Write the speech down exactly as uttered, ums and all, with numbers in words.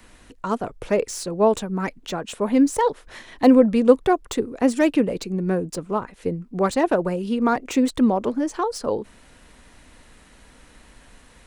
The other place Sir Walter might judge for himself, and would be looked up to as regulating the modes of life in whatever way he might choose to model his household.